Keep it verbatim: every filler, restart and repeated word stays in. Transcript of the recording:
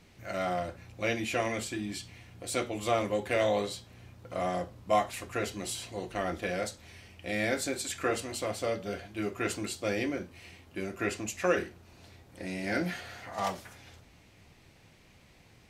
Uh, Landy Shaughnessy's A Simple Design of Ocala's uh, Box for Christmas little contest. And since it's Christmas, I decided to do a Christmas theme and do a Christmas tree. And I've